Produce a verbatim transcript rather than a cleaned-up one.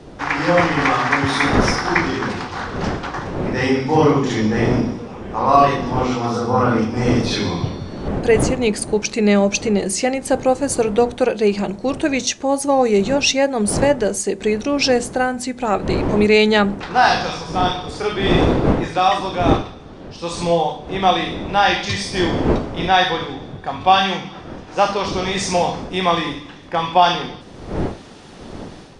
Milionima koji su nas skupili i da im poručim da im halalit možemo, zaboraviti nećemo. Predsjednik Skupštine opštine Sjenica, profesor doktor Rejhan Kurtović, pozvao je još jednom sve da se pridruže stranci pravde i pomirenja. Najjača smo stranka u Srbiji iz razloga što smo imali najčistiju i najbolju kampanju, zato što nismo imali kampanju